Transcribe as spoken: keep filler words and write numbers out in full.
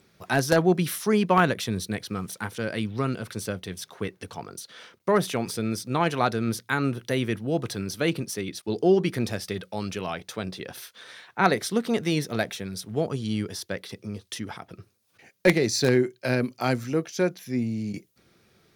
As there will be three by-elections next month after a run of Conservatives quit the Commons. Boris Johnson's, Nigel Adams and David Warburton's vacant seats will all be contested on July twentieth. Alex, looking at these elections, what are you expecting to happen? Okay, so um, I've looked at the